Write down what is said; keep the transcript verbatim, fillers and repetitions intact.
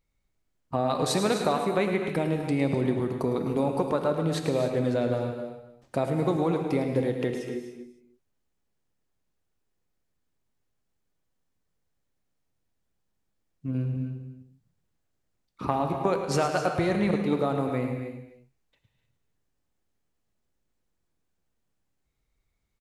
हाँ उसने मतलब काफ़ी भाई हिट गाने दिए हैं बॉलीवुड को, लोगों को पता भी नहीं उसके बारे में ज़्यादा। काफ़ी मेरे को वो लगती है अंडररेटेड सी। हम्म। हाँ कि वो ज़्यादा अपेयर नहीं होती वो गानों में।